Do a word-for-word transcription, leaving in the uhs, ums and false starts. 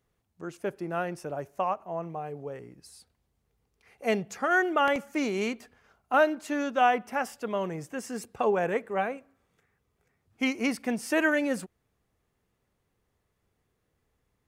Verse fifty-nine said, I thought on my ways, and turned my feet unto thy testimonies. This is poetic, right? He, he's considering his